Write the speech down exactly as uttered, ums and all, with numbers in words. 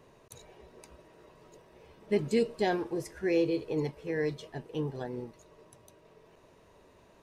The dukedom was created in the Peerage of England.